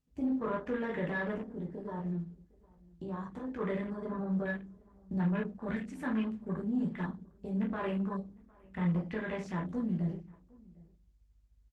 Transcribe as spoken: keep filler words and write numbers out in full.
ഇതിന് പുറത്തുള്ള ഗതാഗത കുരുക്ക് കാരണം യാത്ര തുടരുന്നതിന് മുമ്പ് നമ്മൾ കുറച്ചു സമയം കുടുങ്ങിയേക്കാം എന്ന് പറയുമ്പോൾ കണ്ടക്ടറുടെ ശബ്ദമിടൽ